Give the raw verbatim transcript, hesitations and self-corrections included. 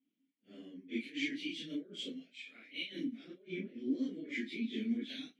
um, because you're teaching the Word so much. Right. And by the way, you may love what you're teaching, which I,